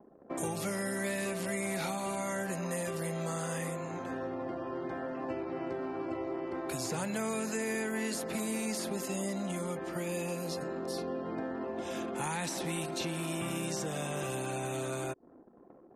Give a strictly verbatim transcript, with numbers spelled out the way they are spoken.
Over every heart and every mind, 'cause I know there is peace within your presence. I speak Jesus.